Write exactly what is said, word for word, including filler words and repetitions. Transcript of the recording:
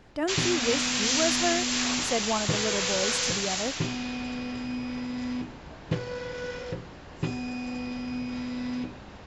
Don't you wish you was her? Said one of the little boys to the other.